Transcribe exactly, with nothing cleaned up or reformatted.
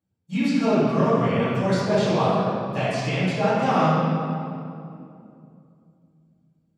Use code PROGRAM for a special offer. That's Stamps dot com